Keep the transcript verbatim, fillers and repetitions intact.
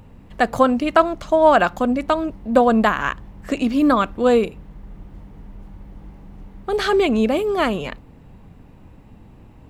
แต่คนที่ต้องโทษอ่ะคนที่ต้องโดนด่าคืออีพี่น็อตเว้ยมันทำอย่างนี้ได้ไงอ่ะ